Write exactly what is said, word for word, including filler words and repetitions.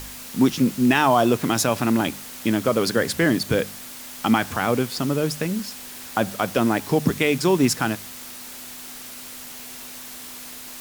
which now I look at myself and I'm like, you know, God, that was a great experience, but am I proud of some of those things? I've I've done like corporate gigs, all these kind of